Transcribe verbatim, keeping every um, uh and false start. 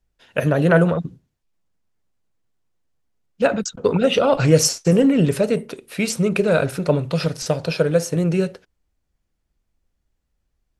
احنا عايزين علوم أوي. لا بس ماشي، اه هي السنين اللي فاتت، في سنين كده ألفين وتمنتاشر تسعتاشر اللي هي السنين ديت.